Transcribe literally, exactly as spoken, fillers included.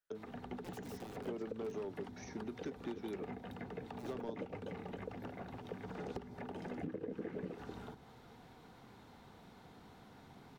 Görünmez oldum. Düşündüm, tık diyorum. Zaman.